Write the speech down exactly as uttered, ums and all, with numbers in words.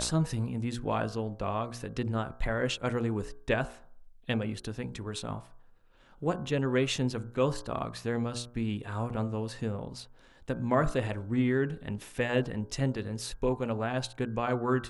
something in these wise old dogs that did not perish utterly with death, Emma used to think to herself. What generations of ghost dogs there must be out on those hills that Martha had reared and fed and tended and spoken a last goodbye word